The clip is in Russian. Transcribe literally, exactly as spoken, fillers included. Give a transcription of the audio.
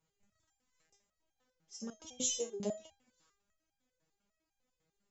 смотрящий вдаль